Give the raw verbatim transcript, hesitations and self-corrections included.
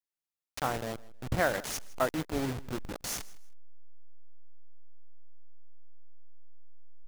China, and Paris are equally fruitless.